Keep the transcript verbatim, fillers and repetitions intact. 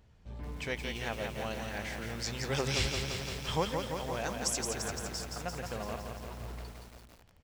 Tricky, you have like one hash rooms in your belly. Oh, I'm gonna steal one. I'm not gonna fill them up.